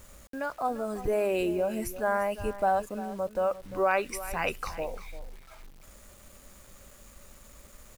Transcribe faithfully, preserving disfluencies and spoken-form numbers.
Uno o dos de ellos están equipados con el motor Bright Cycle.